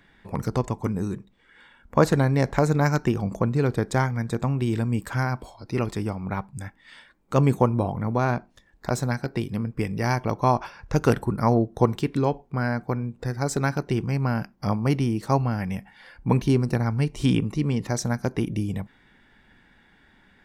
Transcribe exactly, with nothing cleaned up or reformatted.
ผลกระทบต่อคนอื่นเพราะฉะนั้นเนี่ยทัศนคติของคนที่เราจะจ้างนั้นจะต้องดีและมีค่าพอที่เราจะยอมรับนะก็มีคนบอกนะว่าทัศนคติเนี่ยมันเปลี่ยนยากแล้วก็ถ้าเกิดคุณเอาคนคิดลบมาคนทัศนคติไม่มาเอ่อไม่ดีเข้ามาเนี่ยบางทีมันจะทำให้ทีมที่มีทัศนคติดีเนี่ย